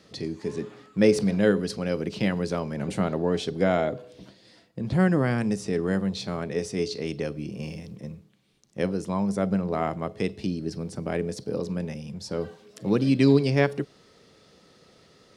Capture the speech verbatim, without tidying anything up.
to, because it makes me nervous whenever the camera's on me and I'm trying to worship God. And turned around and it said Reverend Shawn, S H A W N. And ever as long as I've been alive, my pet peeve is when somebody misspells my name. So what do you do when you have to?